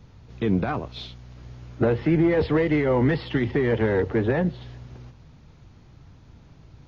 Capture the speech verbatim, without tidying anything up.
in Dallas. The C B S Radio Mystery Theater presents